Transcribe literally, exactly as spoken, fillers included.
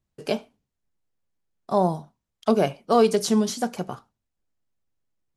할게. 어, 오케이. 너 이제 질문 시작해봐.